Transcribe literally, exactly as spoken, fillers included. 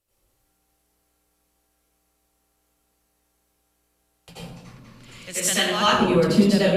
It's ten o'clock. You are tuned to